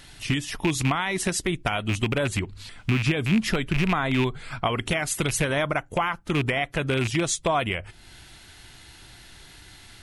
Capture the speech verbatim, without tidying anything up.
artísticos mais respeitados do Brasil. No dia vinte e oito de maio, a orquestra celebra quatro décadas de história.